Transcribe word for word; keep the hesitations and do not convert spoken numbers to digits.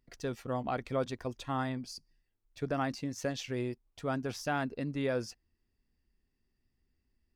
from archaeological times to the nineteenth century to understand India's